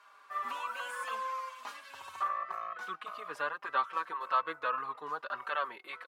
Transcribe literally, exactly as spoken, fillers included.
तुर्की की वजारत दाखिला के मुताबिक दारुल हुकूमत अंकारा में एक